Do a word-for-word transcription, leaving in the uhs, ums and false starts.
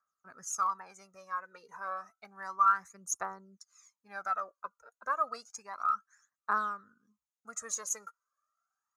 And it was so amazing being able to meet her in real life and spend, you know, about a, a about a week together, um, which was just incredible.